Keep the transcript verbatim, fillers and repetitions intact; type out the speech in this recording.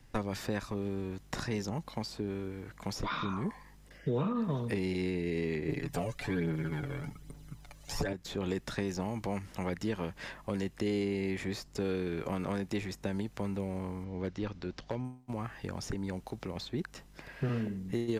Ça va faire euh, treize ans qu'on se, qu'on s'est connus. Wow. Et donc, euh, ça, sur les treize ans, bon, on va dire, on était juste, euh, on, on était juste amis pendant, on va dire, deux trois mois. Et on s'est mis en couple ensuite. Mm. Et